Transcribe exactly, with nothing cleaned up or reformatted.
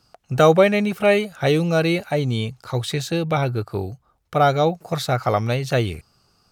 दावबायनायनिफ्राय हायुंआरि आयनि खावसेसो बाहागोखौ प्रागआव खरसा खालामनाय जायो।